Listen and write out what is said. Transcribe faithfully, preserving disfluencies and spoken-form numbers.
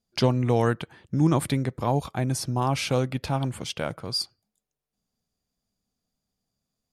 Jon Lord nun auf den Gebrauch eines Marshall-Gitarrenverstärkers.